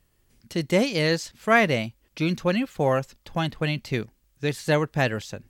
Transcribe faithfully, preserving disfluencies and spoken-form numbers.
Today is Friday, June twenty-fourth, twenty twenty-two. This is Edward Patterson.